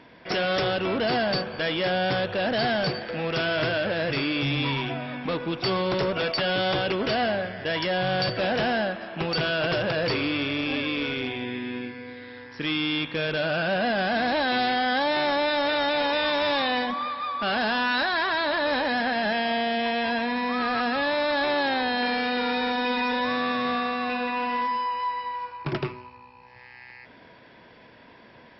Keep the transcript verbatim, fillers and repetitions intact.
चारुरा दयाकरा Murari बहुचोर चारुरा दयाकरा Murari श्रीकरा